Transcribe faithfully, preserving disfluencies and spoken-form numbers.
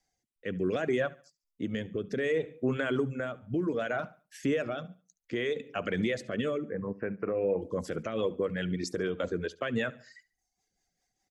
en Bulgaria y me encontré una alumna búlgara ciega que aprendía español en un centro concertado con el Ministerio de Educación de España